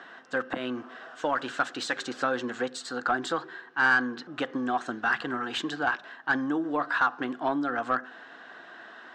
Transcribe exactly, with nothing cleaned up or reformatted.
They're paying forty, fifty, sixty thousand of rates to the council and getting nothing back in relation to that, and no work happening on the river.